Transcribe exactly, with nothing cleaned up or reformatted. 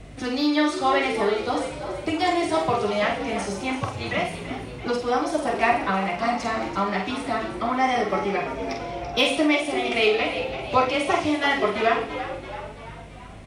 Los niños, jóvenes y adultos tengan esa oportunidad que en sus tiempos libres los podamos acercar a una cancha, a una pista, a un área deportiva. Este mes será increíble porque esta agenda deportiva